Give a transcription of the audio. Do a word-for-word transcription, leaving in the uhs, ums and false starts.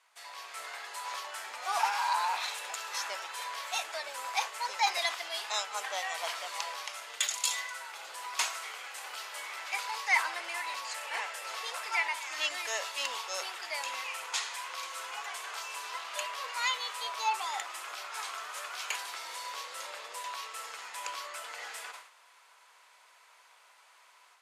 してみて。え、どれを？え、本体狙ってもいい？うん、本体狙ってもいい。え、本体あの緑でしょ？うん。ピンクじゃなくてピンク、ピンク。ピンクだよね。ピンク毎日出る。